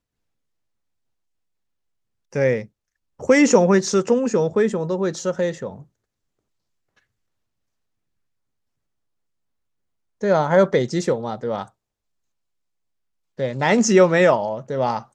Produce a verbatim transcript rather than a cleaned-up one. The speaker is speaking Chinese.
对，灰熊会吃棕熊，灰熊都会吃黑熊。对啊，还有北极熊嘛，对吧？对，南极又没有，对吧？